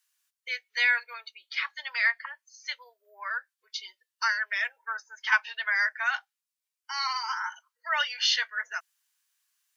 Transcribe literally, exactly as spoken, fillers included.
it, there's going to be Captain America Civil War, which is Iron Man versus Captain America. Uh, for all you shippers out